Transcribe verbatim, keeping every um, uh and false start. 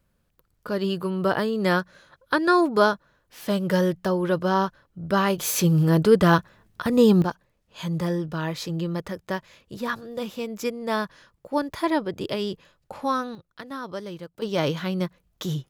ꯀꯔꯤꯒꯨꯝꯕ ꯑꯩꯅ ꯑꯅꯧꯕ ꯐꯦꯡꯒꯜ ꯇꯧꯔꯕ ꯕꯥꯏꯛꯁꯤꯡ ꯑꯗꯨꯗ ꯑꯅꯦꯝꯕ ꯍꯦꯟꯗꯦꯜꯕꯥꯔꯁꯤꯡꯒꯤ ꯃꯊꯛꯇ ꯌꯥꯝꯅ ꯍꯦꯟꯖꯤꯟꯅ ꯀꯣꯟꯊꯔꯕꯗꯤ ꯑꯩ ꯈ꯭ꯋꯥꯡ ꯑꯅꯥꯕ ꯂꯩꯔꯛꯄ ꯌꯥꯏ ꯍꯥꯏꯅ ꯀꯤ꯫